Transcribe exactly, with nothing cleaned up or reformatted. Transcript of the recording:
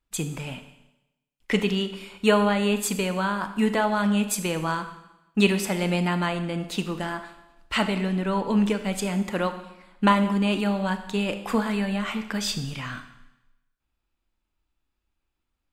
진대 그들이 여호와의 집에와 유다 왕의 집에와 예루살렘에 남아있는 기구가 바벨론으로 옮겨가지 않도록 만군의 여호와께 구하여야 할 것이니라.